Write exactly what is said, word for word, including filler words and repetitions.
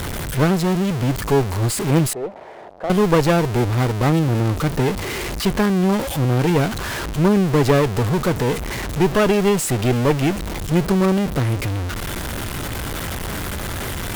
ᱨᱟᱡᱽᱟᱹᱨᱤ ᱵᱤᱫ ᱠᱚ ᱜᱷᱩᱥ ᱮᱢ ᱥᱮ ᱠᱟᱞᱳ ᱵᱟᱡᱟᱨ ᱵᱮᱵᱷᱟᱨ ᱵᱟᱝ ᱢᱟᱱᱟᱣ ᱠᱟᱛᱮ ᱪᱮᱛᱟᱱ ᱧᱚᱜ ᱚᱱᱟ ᱨᱮᱭᱟᱜ ᱢᱟᱹᱱ ᱵᱚᱡᱟᱭ ᱫᱚᱦᱚ ᱠᱟᱛᱮ ᱵᱮᱯᱟᱨᱤ ᱨᱮ ᱥᱤᱜᱤᱞ ᱞᱟᱹᱜᱤᱫ ᱧᱩᱛᱩᱢᱟᱱᱮ ᱛᱟᱦᱮᱸ ᱠᱟᱱᱟ।